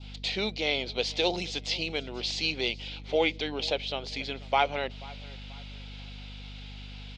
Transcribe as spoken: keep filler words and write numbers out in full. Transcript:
two games, but still leads the team in receiving. forty-three receptions on the season, five hundred